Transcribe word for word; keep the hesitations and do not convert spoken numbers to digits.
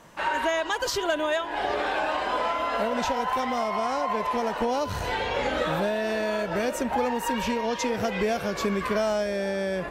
אז מה תשאיר לנו היום? היום נשאר את כמה אהבה ואת כל הכוח, ובעצם כולם עושים שיר, עוד שיר אחד ביחד שנקרא